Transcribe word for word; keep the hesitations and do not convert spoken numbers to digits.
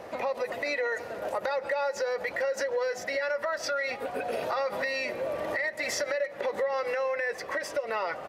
public theater about Gaza because it was the anniversary of the anti-Semitic pogrom known as Kristallnacht.